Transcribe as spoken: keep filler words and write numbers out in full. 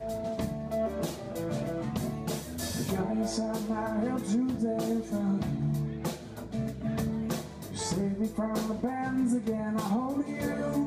Got me inside my head today from you. You saved me from the bands again. I hold you.